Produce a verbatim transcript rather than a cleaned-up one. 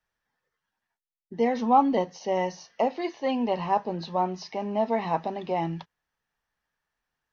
There's one that says, everything that happens once can never happen again.